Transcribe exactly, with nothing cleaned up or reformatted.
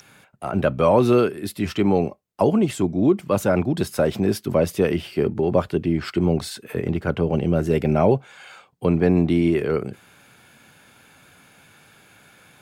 An der Börse ist die Stimmung auch nicht so gut, was ja ein gutes Zeichen ist. Du weißt ja, ich beobachte die Stimmungsindikatoren immer sehr genau. Und wenn die